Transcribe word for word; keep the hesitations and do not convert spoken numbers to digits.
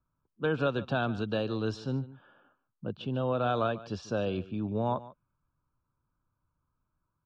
There's other times a day to listen, but you know what I like to say, if you want